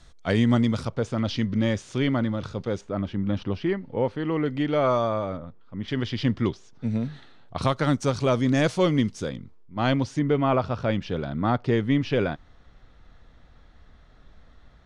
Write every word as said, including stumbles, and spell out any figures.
האם אני מחפש אנשים בני עשרים, אני מחפש אנשים בני שלושים, או אפילו לגיל ה-חמישים ו-שישים פלוס. Mm-hmm. אחר כך אני צריך להבין איפה הם נמצאים, מה הם עושים במהלך החיים שלהם, מה הכאבים שלהם.